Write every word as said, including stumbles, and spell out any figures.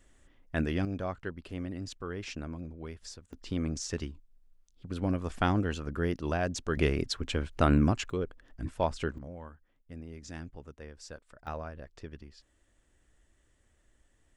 and the young doctor became an inspiration among the waifs of the teeming city. He was one of the founders of the great lads' brigades, which have done much good and fostered more in the example that they have set for allied activities.